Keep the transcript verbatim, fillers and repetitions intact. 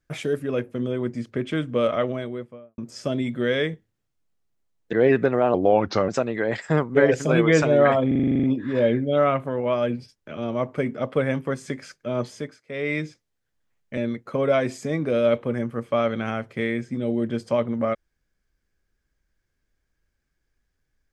Not sure if you're like familiar with these pictures, but I went with um, Sonny Gray. Gray has been around a long time. Sonny Gray. I'm very Yeah, Sonny familiar with Gray's been Sonny Gray. around. He- yeah, he's been around for a while. I just, um, I played. I put him for six uh six Ks, and Kodai Senga, I put him for five and a half Ks. You know, we are just talking about